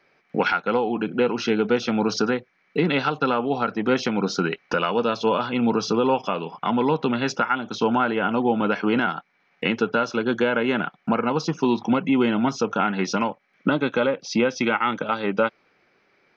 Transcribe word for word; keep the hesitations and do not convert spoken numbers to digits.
waxa kale oo uu dhigdheer u sheegay beesha Mursade in ay hal talaabo u hartay beesha Mursade talaabadaas oo ah in Mursade loo qaado ama loo tumo heesta calanka Soomaaliya anagoo madaxweynaha inta taas laga gaarayana marnaba si fudud kuma dhiibayna mansabka aan haysano dhanka kale siyaasiga caanka ah ee